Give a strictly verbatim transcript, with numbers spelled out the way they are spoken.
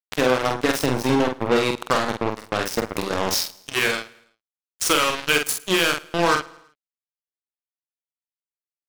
Yeah, I'm guessing Xenoblade Chronicles by somebody else. Yeah. So, it's, yeah, more